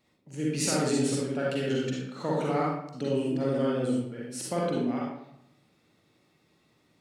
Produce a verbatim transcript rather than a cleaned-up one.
wypisaliśmy sobie takie rzeczy: chochla do nalewania zupy, spatula,